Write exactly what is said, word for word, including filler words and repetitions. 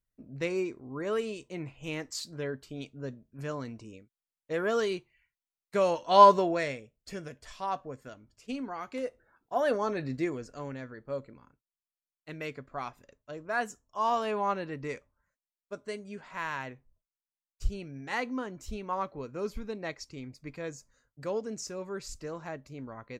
they really enhance their team, the villain team. They really go all the way to the top with them. Team Rocket, all they wanted to do was own every Pokemon and make a profit. Like, that's all they wanted to do. But then you had Team Magma and Team Aqua. Those were the next teams, because Gold and Silver still had Team Rocket.